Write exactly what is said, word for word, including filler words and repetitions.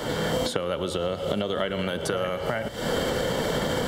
So that was uh, another item that uh, right.